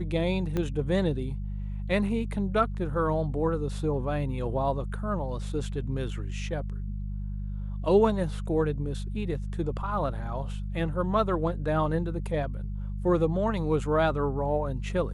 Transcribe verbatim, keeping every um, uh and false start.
regained his divinity, and he conducted her on board of the Sylvania while the colonel assisted Missouri's shepherd. Owen escorted Miss Edith to the pilot house, and her mother went down into the cabin, for the morning was rather raw and chilly.